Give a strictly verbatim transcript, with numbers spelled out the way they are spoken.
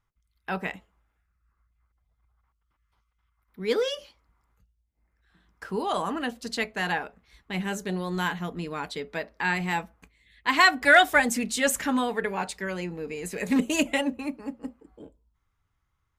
Okay. Really? Cool. I'm gonna have to check that out. My husband will not help me watch it, but I have I have girlfriends who just come over to watch girly movies with me. And